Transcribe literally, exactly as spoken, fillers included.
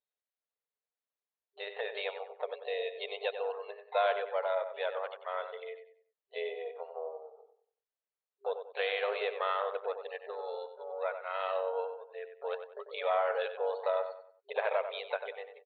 Este, digamos, justamente tienen ya todo lo necesario para cuidar los animales, eh, como potreros y demás, donde puedes tener tu, tu ganado, donde puedes cultivar eh, cosas y las herramientas que necesitas